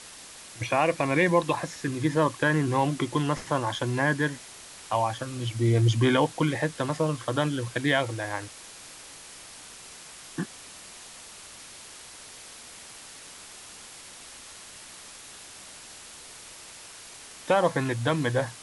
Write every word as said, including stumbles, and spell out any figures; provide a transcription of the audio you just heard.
مش عارف انا ليه برضو حاسس ان في سبب تاني، ان هو ممكن يكون مثلا عشان نادر، او عشان مش بي... مش بيلاقوه في كل حتة مثلا، فده اللي مخليه اغلى يعني. تعرف ان الدم ده